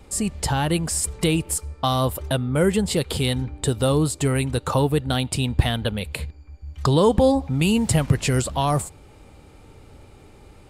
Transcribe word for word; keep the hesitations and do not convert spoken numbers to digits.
exciting states of emergency akin to those during the COVID nineteen pandemic. Global mean temperatures are